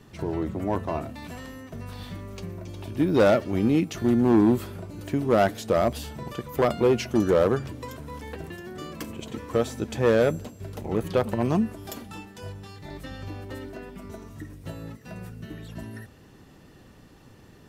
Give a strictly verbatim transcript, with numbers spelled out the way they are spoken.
where we can work on it. To do that, we need to remove the two rack stops. We'll take a flat blade screwdriver, just depress the tab, lift up on them.